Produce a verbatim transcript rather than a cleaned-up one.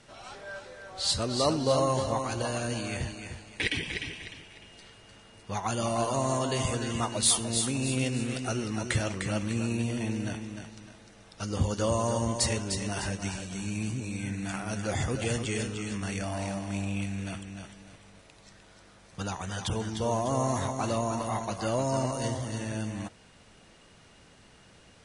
صلى الله عليه وعلى آله المعصومين المكرمين الهداة المهديين الحجج الميامين ولعنة الله على أعدائهم